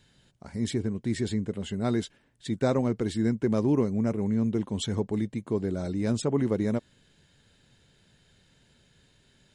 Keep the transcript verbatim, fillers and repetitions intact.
Agencias de noticias internacionales citaron al presidente Maduro en una reunión del Consejo Político de la Alianza Bolivariana